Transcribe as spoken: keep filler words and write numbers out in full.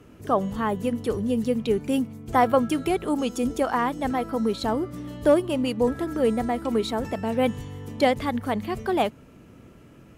Cộng hòa Dân chủ Nhân dân Triều Tiên tại vòng chung kết U mười chín châu Á năm hai không một sáu, tối ngày mười bốn tháng mười năm hai không một sáu tại Bahrain, trở thành khoảnh khắc có lẽ